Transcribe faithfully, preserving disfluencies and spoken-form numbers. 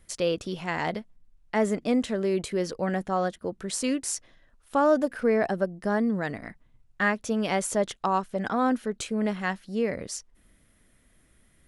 state he had, as an interlude to his ornithological pursuits, followed the career of a gun runner, acting as such off and on for two and a half years.